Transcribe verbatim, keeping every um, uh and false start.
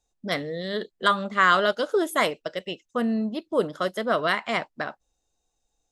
เหมือนรองเท้าเราก็คือใส่ปกติคนญี่ปุ่นเขาจะแบบว่าแอบแบบ